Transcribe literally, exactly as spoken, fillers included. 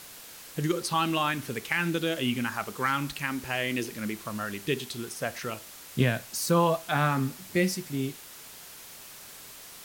Have you got a timeline for the candidate? Are you going to have a ground campaign? Is it going to be primarily digital, et cetera? Yeah. So um, basically,